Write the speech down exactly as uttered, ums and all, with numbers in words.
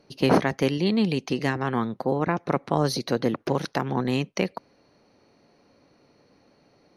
che i fratellini litigavano ancora a proposito del portamonete